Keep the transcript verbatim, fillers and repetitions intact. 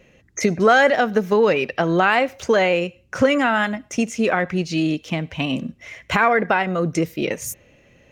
to Blood of the Void, a live play Klingon T T R P G campaign powered by Modiphius.